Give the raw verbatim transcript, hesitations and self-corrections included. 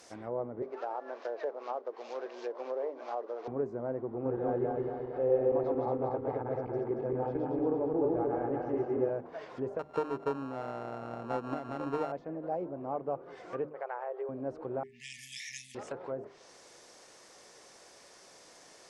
يعني هو ما بيجي دعمنا، انت شايف النهارده جمهور الجمهورين النهارده جمهور الزمالك وجمهور الاهلي الماتش النهارده كان فيه حماس كبير جدا عشان الجمهور مبسوط. يعني نفسي الاستاد كله يكون مملوء عشان اللعيبه النهارده الريتم كان عالي والناس كلها الاستاد كويس.